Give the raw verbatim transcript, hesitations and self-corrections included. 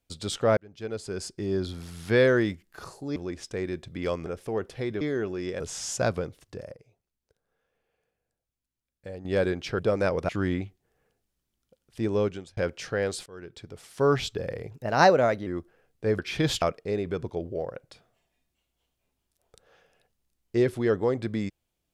described in Genesis is very clearly stated to be on the authoritative clearly as the seventh day. And yet in church, done that with history, theologians have transferred it to the first day. And I would argue they've chished out any biblical warrant. If we are going to be